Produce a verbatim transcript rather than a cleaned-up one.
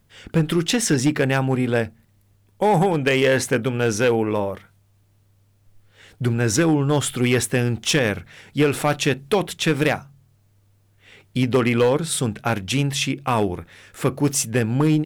Pentru ce să zică neamurile: "O, unde este Dumnezeul lor?" Dumnezeul nostru este în cer, El face tot ce vrea. Idolii lor sunt argint și aur, făcuți de mâini